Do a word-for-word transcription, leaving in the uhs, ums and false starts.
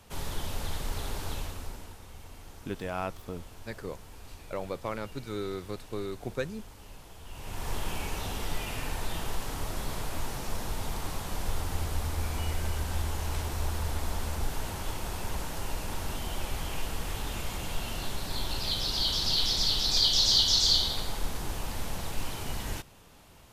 Le théâtre. D'accord. Alors on va parler un peu de votre compagnie.